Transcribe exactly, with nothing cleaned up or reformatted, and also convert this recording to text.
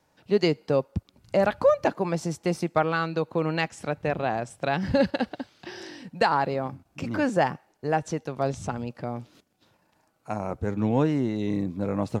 Gli ho detto, eh, racconta come se stessi parlando con un extraterrestre. Dario, che mm. cos'è l'aceto balsamico? Ah, per noi, nella nostra